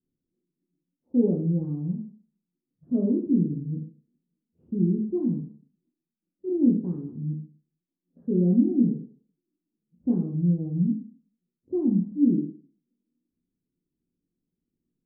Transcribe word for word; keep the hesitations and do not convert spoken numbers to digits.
火苗、头顶、石像、木板、和睦、少年、战绩。